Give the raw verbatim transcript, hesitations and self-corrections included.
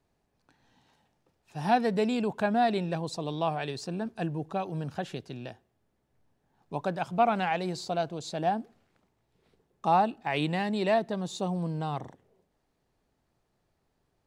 فهذا دليل كمال له صلى الله عليه وسلم، البكاء من خشية الله. وقد أخبرنا عليه الصلاة والسلام قال: عينان لا تمسهم النار